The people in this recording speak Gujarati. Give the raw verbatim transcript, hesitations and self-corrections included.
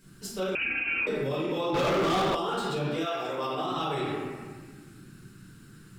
વોલીબોલ દળમાં પાંચ જગ્યા ભરવામાં આવેલી.